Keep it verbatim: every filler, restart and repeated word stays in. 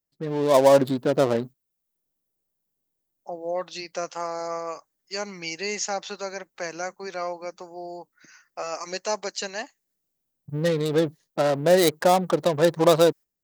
उसने वो अवार्ड जीता था भाई। अवार्ड जीता था। यार मेरे हिसाब से तो अगर पहला कोई रहा होगा तो वो अ, अमिताभ बच्चन है। नहीं नहीं भाई, अ, मैं एक काम करता हूँ भाई, थोड़ा सा